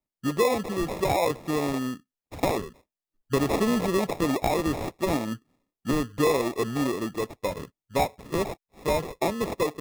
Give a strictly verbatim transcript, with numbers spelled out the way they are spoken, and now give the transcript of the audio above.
You go into the shower feeling tired, but as soon as you reach for the Irish spoon, your day immediately gets better. That crisp, fresh, unmistakable